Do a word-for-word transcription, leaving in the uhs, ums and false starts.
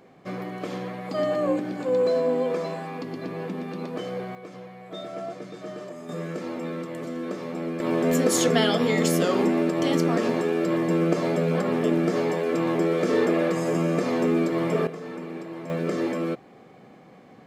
It's instrumental here, so dance party.